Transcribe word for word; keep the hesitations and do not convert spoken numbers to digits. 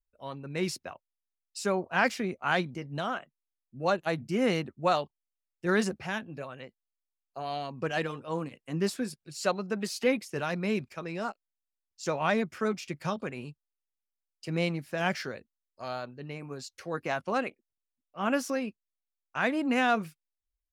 on the mace belt. So actually I did not. What I did, well, there is a patent on it, um, but I don't own it. And this was some of the mistakes that I made coming up. So I approached a company to manufacture it. Um, the name was Torque Athletic. Honestly, I didn't have